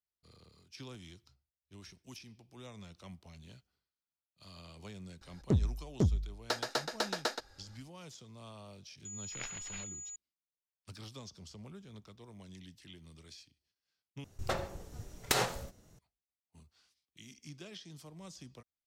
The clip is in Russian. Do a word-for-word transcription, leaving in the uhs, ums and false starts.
э, человек, и, в общем, очень популярная компания, э, военная компания, руководство этой военной компании сбиваются на, на частном самолете, на гражданском самолете, на котором они летели над Россией. Ну, вот. и, и дальше информации про